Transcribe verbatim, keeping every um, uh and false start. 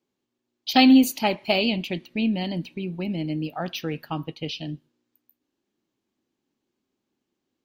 Chinese Taipei entered three men and three women in the archery competition.